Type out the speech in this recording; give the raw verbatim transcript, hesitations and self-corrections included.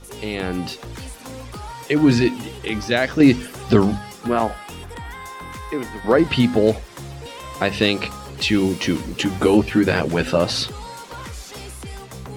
and it was exactly the well, it was the right people, I think, to to to go through that with us.